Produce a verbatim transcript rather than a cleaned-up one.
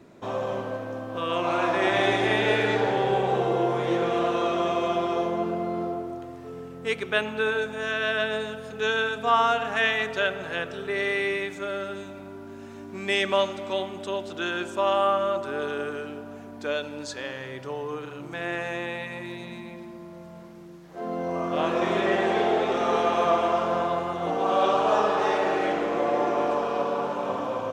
Ik ben de weg, de waarheid en het leven. Niemand komt tot de Vader, tenzij door mij. Halleluja, halleluja.